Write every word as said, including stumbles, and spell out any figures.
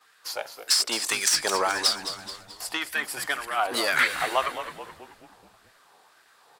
Steve thinks it's gonna rise. Steve thinks it's gonna rise. Yeah. I love it, love it, love it, love it.